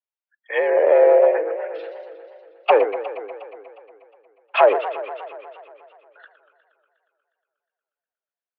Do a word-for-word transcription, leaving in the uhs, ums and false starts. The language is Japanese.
えー、はい。はい。